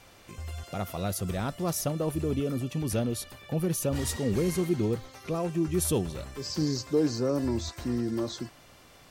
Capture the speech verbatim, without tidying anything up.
Para falar sobre a atuação da ouvidoria nos últimos anos, conversamos com o ex-ouvidor Cláudio de Souza. Esses dois anos que nós